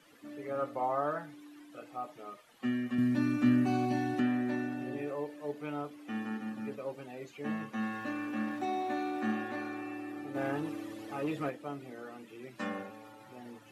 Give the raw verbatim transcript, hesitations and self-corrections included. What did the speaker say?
You got a bar, that top note. You need to open up, get the open A string. And then, I use my thumb here on G. Then